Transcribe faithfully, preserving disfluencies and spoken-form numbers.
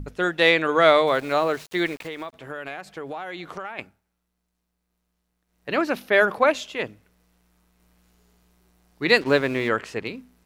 The third day in a row, another student came up to her and asked her, "Why are you crying?" And it was a fair question. We didn't live in New York City.